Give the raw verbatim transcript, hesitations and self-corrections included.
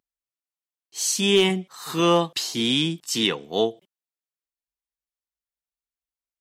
先喝啤酒。